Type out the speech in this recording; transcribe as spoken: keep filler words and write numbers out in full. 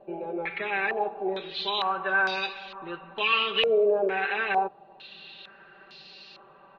جهنم كانت مرصادا للطاغين مآبا